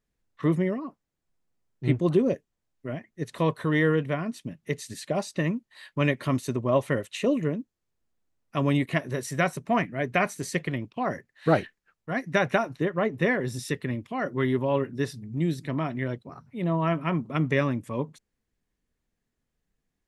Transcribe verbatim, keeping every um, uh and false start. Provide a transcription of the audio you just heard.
Prove me wrong. People mm. do it, right? It's called career advancement. It's disgusting when it comes to the welfare of children. And when you can't, that's, that's the point, right? That's the sickening part. Right. Right. That, that, that right there is the sickening part where you've all, this news come out and you're like, well, you know, I'm, I'm, I'm bailing, folks.